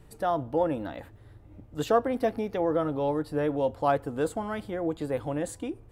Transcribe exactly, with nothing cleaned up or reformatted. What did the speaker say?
style boning knife. The sharpening technique that we're going to go over today will apply to this one right here, which is a Honiski.